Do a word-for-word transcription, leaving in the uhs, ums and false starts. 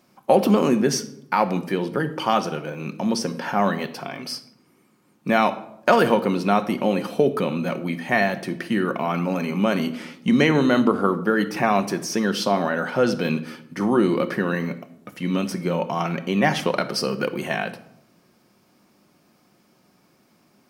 Ultimately, this album feels very positive and almost empowering at times. Now, Ellie Holcomb is not the only Holcomb that we've had to appear on Millennium Money. You may remember her very talented singer-songwriter husband, Drew, appearing a few months ago on a Nashville episode that we had.